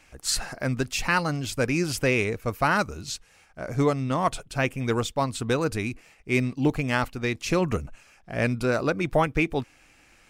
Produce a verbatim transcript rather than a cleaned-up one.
and the challenge that is there for fathers uh, who are not taking the responsibility in looking after their children. And uh, let me point people